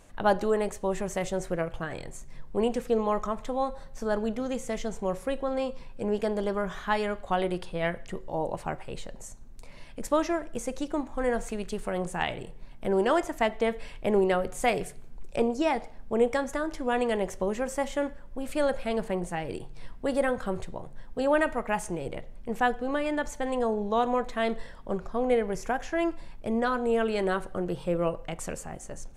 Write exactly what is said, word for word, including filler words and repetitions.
about doing exposure sessions with our clients. We need to feel more comfortable so that we do these sessions more frequently and we can deliver higher quality care to all of our patients. Exposure is a key component of C B T for anxiety, and we know it's effective and we know it's safe. And yet, when it comes down to running an exposure session, we feel a pang of anxiety. We get uncomfortable. We want to procrastinate it. In fact, we might end up spending a lot more time on cognitive restructuring and not nearly enough on behavioral exercises.